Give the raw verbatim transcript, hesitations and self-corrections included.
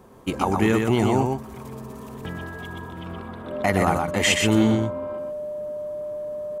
i audioknihu Edward Ashton